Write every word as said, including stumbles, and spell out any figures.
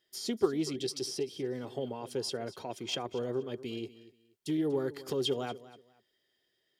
super easy just to sit here in a home office or at a coffee shop or whatever it might be, do your work, close your lap,